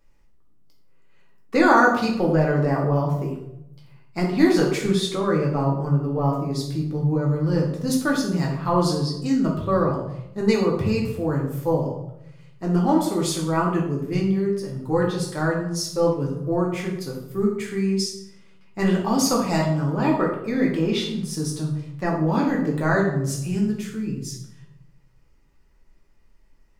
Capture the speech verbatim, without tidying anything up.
There are people that are that wealthy. And here's a true story about one of the wealthiest people who ever lived. This person had houses in the plural, and they were paid for in full. And the homes were surrounded with vineyards and gorgeous gardens filled with orchards of fruit trees. And it also had an elaborate irrigation system that watered the gardens and the trees.